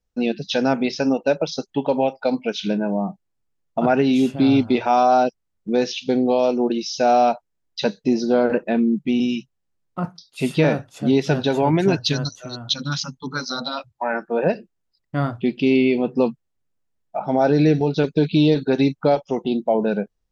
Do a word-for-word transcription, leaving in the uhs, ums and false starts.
नहीं होता, चना बेसन होता है, पर सत्तू का बहुत कम प्रचलन है वहाँ। हमारे अच्छा। UP, Bihar, waste Bengal, Orissa, Chhattisgarh, MP, ठीक है, अच्छा अच्छा ये अच्छा सब अच्छा जगहों में अच्छा ना अच्छा चना, अच्छा। चना सत्तू का ज्यादा महत्व है। हाँ। क्योंकि मतलब हमारे लिए बोल सकते हो कि ये गरीब का प्रोटीन पाउडर है।